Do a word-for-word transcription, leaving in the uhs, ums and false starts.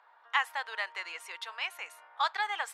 hasta durante dieciocho meses. Otra de los